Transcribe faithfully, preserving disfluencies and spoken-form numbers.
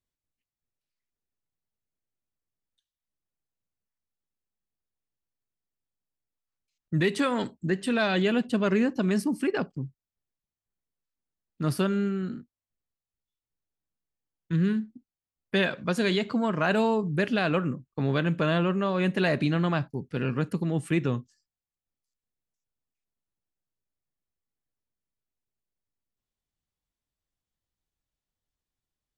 De hecho, de hecho la, ya los chaparritos también son fritas, pues. No son... Ujú. Pero pasa que ya es como raro verla al horno. Como ver empanada al horno, obviamente la de pino nomás, pues, pero el resto como frito.